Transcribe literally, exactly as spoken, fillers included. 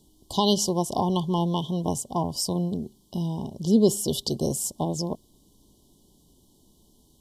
kann ich sowas auch nochmal machen, was auf so ein äh, Liebessüchtiges, also